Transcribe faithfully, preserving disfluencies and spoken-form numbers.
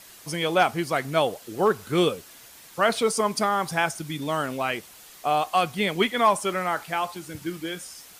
in your lap. He's like, no, we're good. Pressure sometimes has to be learned. Like, uh, again, we can all sit on our couches and do this